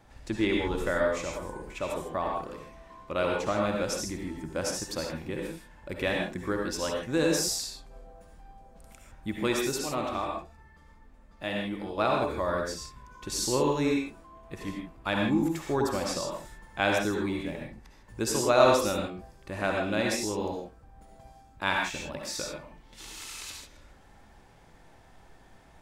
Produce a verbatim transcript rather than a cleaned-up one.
to be able to Pharaoh shuffle, shuffle properly. But I will try my best to give you the best tips I can give. Again, the grip is like this. You place this one on top, and you allow the cards to slowly, if you, I move towards myself as they're weaving. This allows them to have a nice little action like so.